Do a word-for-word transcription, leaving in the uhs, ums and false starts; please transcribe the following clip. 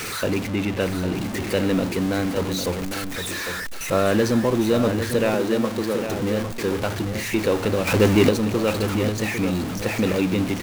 خليك ديجيتال تتكلم اكنها انت بالظبط. فلازم برضو زي ما بنخترع زي ما بتظهر التقنيات بتاعت الديب فيك او كده والحاجات دي، لازم تظهر تقنيات تحمي تحمي الايدنتيتي